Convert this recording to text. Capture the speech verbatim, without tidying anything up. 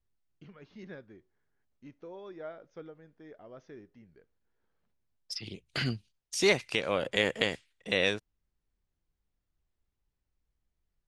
Imagínate. Y todo ya solamente a base de Tinder. Sí, sí, es que o- eh, eh, es